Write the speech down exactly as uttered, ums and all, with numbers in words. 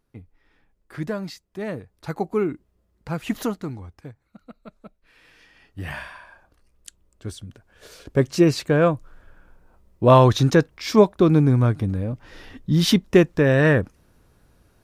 그 당시 때 작곡을 다 휩쓸었던 것 같아. 이야, 좋습니다. 백지혜 씨가요. 와우, 진짜 추억 돋는 음악이네요. 이십 대 때